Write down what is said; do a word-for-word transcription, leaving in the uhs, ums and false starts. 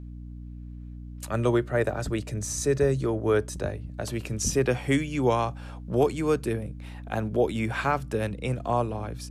And Lord, we pray that as we consider your word today, as we consider who you are, what you are doing, and what you have done in our lives,